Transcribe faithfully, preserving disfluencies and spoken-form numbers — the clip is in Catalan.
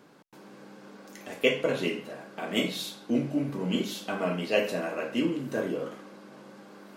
Aquest presenta, a més, un compromís amb el missatge narratiu interior.